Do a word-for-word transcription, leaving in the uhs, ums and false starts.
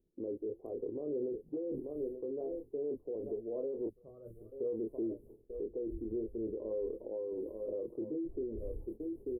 make this type of money, and it's good money from that standpoint that whatever products and services that those physicians are, are uh, producing, uh, producing